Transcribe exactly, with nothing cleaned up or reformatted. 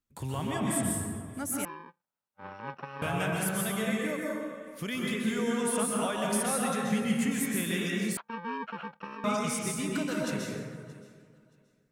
Kullanmıyor musun? Nasıl ya? Benden kısmına gerek yok. Frink'e üye olursan aylık sadece bin iki yüz T L'yi istediğin kadar içerir.